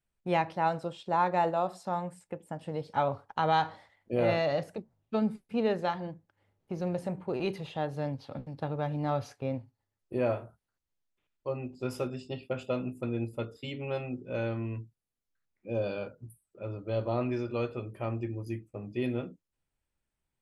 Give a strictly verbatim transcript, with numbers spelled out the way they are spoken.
Ja klar, und so Schlager-Love-Songs gibt's natürlich auch. Aber Ja. äh, es gibt schon viele Sachen, die so ein bisschen poetischer sind und darüber hinausgehen. Ja. Und das hatte ich nicht verstanden von den Vertriebenen. Ähm, äh, also wer waren diese Leute und kam die Musik von denen?